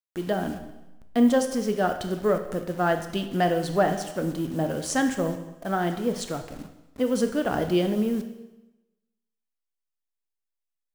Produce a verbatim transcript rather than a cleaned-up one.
be done. And just as he got to the brook that divides Deep Meadows West from Deep Meadows Central, an idea struck him. It was a good idea and amusing.